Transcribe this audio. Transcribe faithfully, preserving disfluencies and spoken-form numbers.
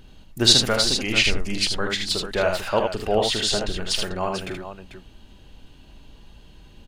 This investigation of these merchants of death helped to bolster sentiments for non-inter-